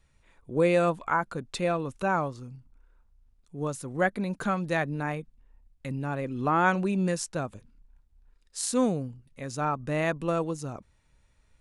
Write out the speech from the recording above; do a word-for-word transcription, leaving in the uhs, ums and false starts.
whereof I could tell a thousand, was the reckoning come that night, and not a line we missed of it, soon as our bad blood was up.